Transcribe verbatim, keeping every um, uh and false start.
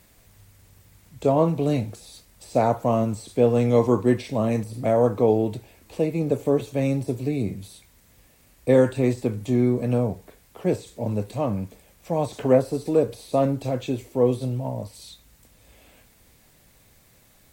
Dawn blinks, saffron spilling over ridgelines marigold, plating the first veins of leaves. Air taste of dew and oak, crisp on the tongue. Frost caresses lips, sun touches frozen moss.